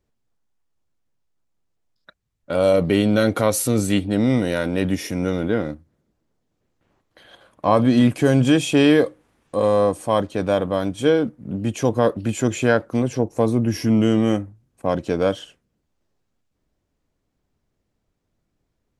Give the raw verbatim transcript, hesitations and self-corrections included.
Ee, beyinden kastın zihnimi mi? Yani ne düşündüğümü değil mi? Abi ilk önce şeyi e, fark eder bence. Birçok birçok şey hakkında çok fazla düşündüğümü fark eder.